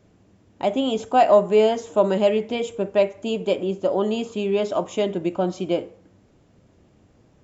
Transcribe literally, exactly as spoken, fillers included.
I think it's quite obvious from a heritage perspective that it's the only serious option to be considered